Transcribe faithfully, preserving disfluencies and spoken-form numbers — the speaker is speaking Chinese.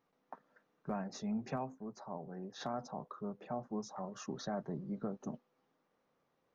卵形飘拂草为莎草科飘拂草属下的一个种。